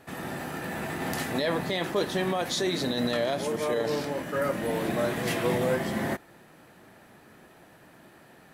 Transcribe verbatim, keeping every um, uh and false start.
Never can put too much season in there, that's for sure. A little more crab boil, you might need a little extra.